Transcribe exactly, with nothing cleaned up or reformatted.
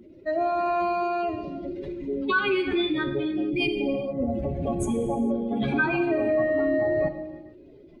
Higher than I've been before, take me higher.